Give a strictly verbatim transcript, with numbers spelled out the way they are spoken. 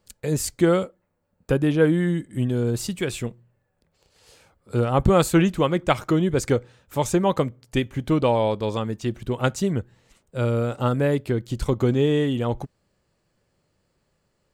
est-ce que tu as déjà eu une situation euh, un peu insolite où un mec t'a reconnu parce que forcément, comme tu es plutôt dans, dans un métier plutôt intime, euh, un mec qui te reconnaît, il est en couple